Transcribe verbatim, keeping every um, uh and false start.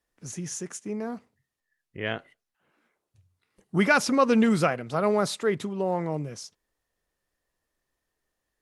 Is he sixty now? Yeah. We got some other news items. I don't want to stray too long on this.